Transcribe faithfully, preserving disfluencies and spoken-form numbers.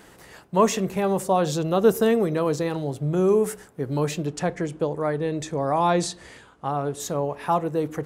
Motion camouflage is another thing. We know as animals move, we have motion detectors built right into our eyes. Uh, so how do they protect